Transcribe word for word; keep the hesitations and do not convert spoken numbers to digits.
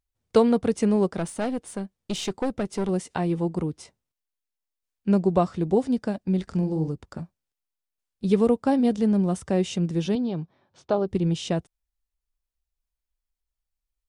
Томно протянула красавица и щекой потерлась о его грудь. На губах любовника мелькнула улыбка. Его рука медленным ласкающим движением стала перемещаться